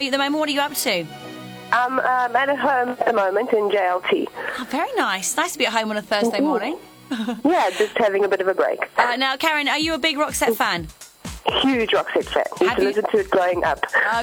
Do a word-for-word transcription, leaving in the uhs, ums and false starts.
At the moment, what are you up to? Um, I'm at home at the moment in J L T. Oh, very nice. Nice to be at home on a Thursday mm-hmm. morning. Yeah, just having a bit of a break. Uh, now, Karen, are you a big Roxette fan? Huge Roxette fan. Used to listen to it growing up. Uh,